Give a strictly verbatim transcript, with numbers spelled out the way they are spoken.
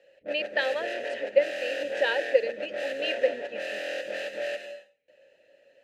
ਨੇਤਾਵਾਂ ਨੂੰ ਛੱਡਣ ਤੇ ਵਿਚਾਰ ਕਰਨ ਦੀ ਉਮੀਦ ਨਹੀਂ ਕੀਤੀ।